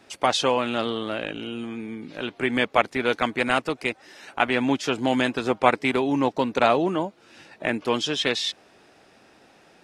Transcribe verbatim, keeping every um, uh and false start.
Pasó en el, el, el primer partido del campeonato que había muchos momentos de partido uno contra uno, entonces es